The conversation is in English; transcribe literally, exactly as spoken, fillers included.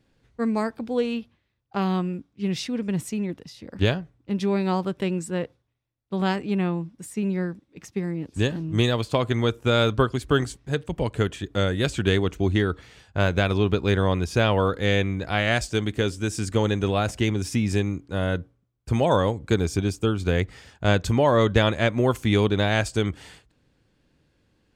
remarkably, um, you know, she would have been a senior this year. Yeah. Enjoying all the things that the la- you know, the senior experience. Yeah. And, I mean, I was talking with uh, the Berkeley Springs head football coach uh, yesterday, which we'll hear uh, that a little bit later on this hour. And I asked him, because this is going into the last game of the season uh, tomorrow. Goodness, it is Thursday. Uh, tomorrow down at Moorfield. And I asked him,